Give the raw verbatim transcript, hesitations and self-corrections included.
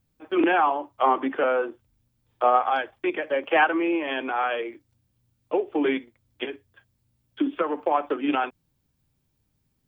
I do now uh, because uh, I speak at the academy, and I hopefully get to several parts of the United States.